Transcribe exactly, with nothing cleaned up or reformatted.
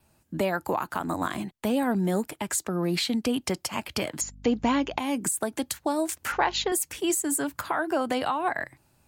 their guac on the line. They are milk expiration date detectives. They bag eggs like the twelve precious pieces of cargo they are.